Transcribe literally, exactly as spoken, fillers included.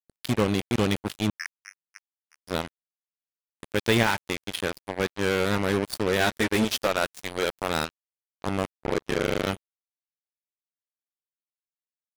ironikus intézem. Vagy a játék is ez, vagy nem a jó szó a játék, de installációja talán annak, hogy